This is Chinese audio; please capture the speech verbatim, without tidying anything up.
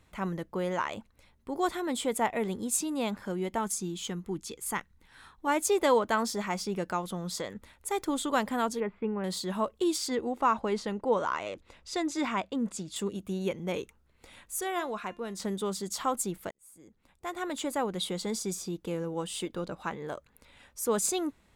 他们的归来。不过他们却在二零一七年合约到期宣布解散。我还记得我当时还是一个高中生，在图书馆看到这个新闻的时候，一时无法回神过来，甚至还硬挤出一滴眼泪。虽然我还不能称作是超级粉丝，但他们却在我的学生时期给了我许多的欢乐。所幸